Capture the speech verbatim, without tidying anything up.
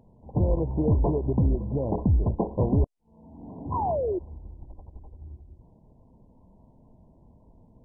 Man, it feels good to be a gangster. For real.